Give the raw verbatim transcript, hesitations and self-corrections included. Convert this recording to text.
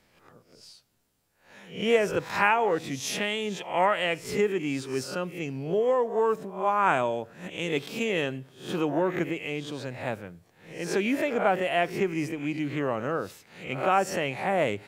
purpose. He has the power to change our activities with something more worthwhile and akin to the work of the angels in heaven. And so you think about the activities that we do here on earth, and God's saying, hey,